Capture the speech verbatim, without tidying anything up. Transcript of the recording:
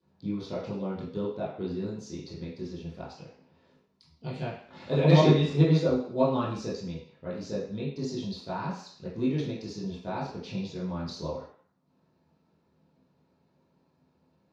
you will start to learn to build that resiliency to make decisions faster. Okay. And initially, here's the one line he said to me, right? He said, make decisions fast. Like leaders make decisions fast, but change their minds slower.